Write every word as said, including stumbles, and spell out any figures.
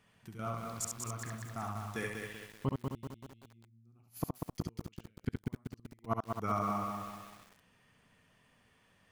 da scuola cantante, poi non ha fatto, cioè, per quanto mi riguarda